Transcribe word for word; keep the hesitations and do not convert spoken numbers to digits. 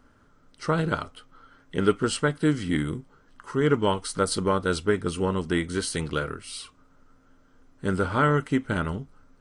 Try it out. In the perspective view, create a box that's about as big as one of the existing letters. In the hierarchy panel,